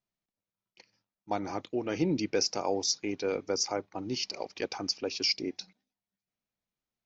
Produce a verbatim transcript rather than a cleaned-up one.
Man hat ohnehin die beste Ausrede, weshalb man nicht auf der Tanzfläche steht.